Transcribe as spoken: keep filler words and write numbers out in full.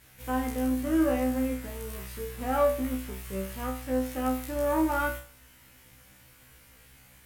I don't do everything that she tells me. She just helps herself to a lot.